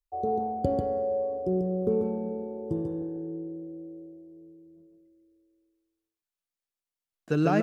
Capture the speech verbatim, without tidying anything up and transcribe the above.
The life